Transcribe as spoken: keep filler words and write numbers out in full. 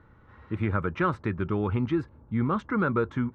If you have adjusted the door hinges, you must remember to